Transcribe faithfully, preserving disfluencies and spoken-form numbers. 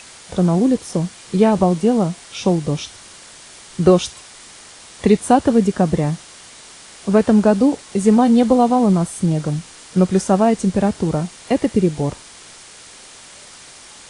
На улицу, я обалдела, шел дождь. Дождь. тридцатого декабря. В этом году зима не баловала нас снегом, но плюсовая температура – это перебор.